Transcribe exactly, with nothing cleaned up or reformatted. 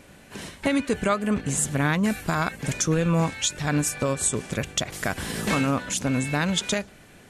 Emituje program iz Vranja, pa da čujemo šta nas to sutra čeka. Ono što nas danas čeka